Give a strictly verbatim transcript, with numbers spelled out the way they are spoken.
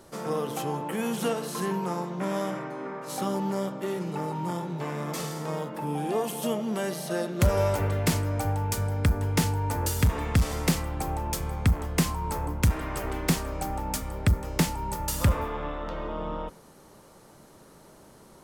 Var çok güzelsin ama sana inanamam. Ne yapıyorsun mesela?